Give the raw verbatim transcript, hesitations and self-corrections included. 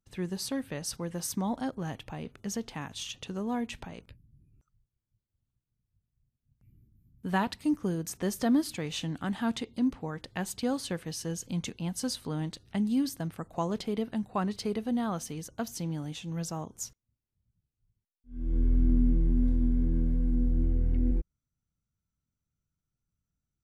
through the surface where the small outlet pipe is attached to the large pipe. That concludes this demonstration on how to import S T L surfaces into ANSYS Fluent and use them for qualitative and quantitative analyses of simulation results.